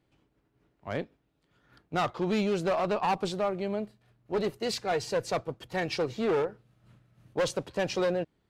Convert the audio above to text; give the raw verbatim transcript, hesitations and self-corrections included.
right? Now, could we use the other opposite argument? What if this guy sets up a potential here? What's the potential energy?